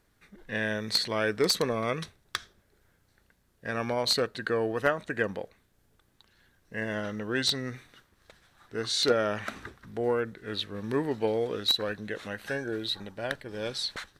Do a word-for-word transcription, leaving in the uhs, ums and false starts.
and slide this one on, and I'm all set to go without the gimbal. And the reason this uh, board is removable is so I can get my fingers in the back of this